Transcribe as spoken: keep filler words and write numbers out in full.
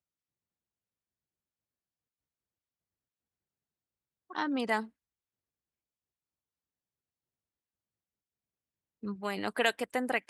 Ah, mira, bueno, creo que tendré